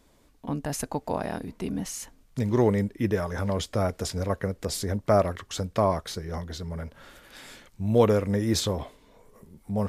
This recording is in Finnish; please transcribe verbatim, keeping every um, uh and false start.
on tässä koko ajan ytimessä. Niin Gruunin ideaalihan olisi tämä, että sinne rakennettaisiin siihen päärakennuksen taakse johonkin semmoinen moderni, iso,